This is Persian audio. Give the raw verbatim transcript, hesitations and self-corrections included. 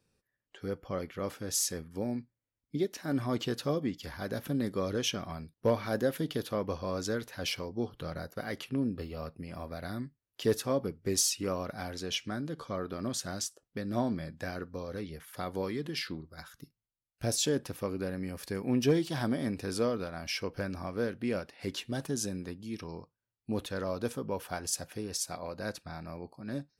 توی پاراگراف سوم میگه تنها کتابی که هدف نگارش آن با هدف کتاب حاضر تشابه دارد و اکنون به یاد می آورم کتاب بسیار ارزشمند کاردانوس است به نام درباره فواید شوربختی. پس چه اتفاقی داره میفته؟ اونجایی که همه انتظار دارن شوپنهاور بیاد حکمت زندگی رو مترادف با فلسفه سعادت معنا بکنه،